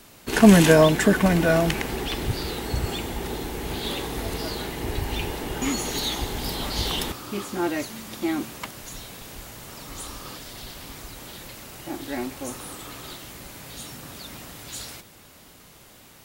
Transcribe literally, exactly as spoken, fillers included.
Coming down, trickling down. It's not a camp campground horse.